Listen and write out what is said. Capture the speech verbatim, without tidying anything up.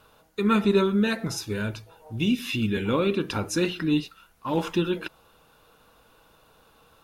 Immer wieder bemerkenswert, wie viele Leute tatsächlich auf die Rekl